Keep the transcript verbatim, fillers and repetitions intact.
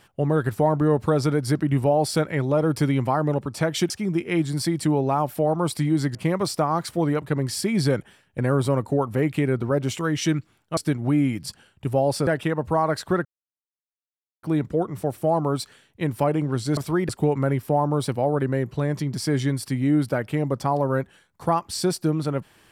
Well, American Farm Bureau President Zippy Duvall sent a letter to the Environmental Protection asking the agency to allow farmers to use dicamba stocks for the upcoming season. An Arizona court vacated the registration of weeds. Duvall said dicamba products critically important for farmers in fighting resistance. Three, quote, many farmers have already made planting decisions to use dicamba-tolerant crop systems and have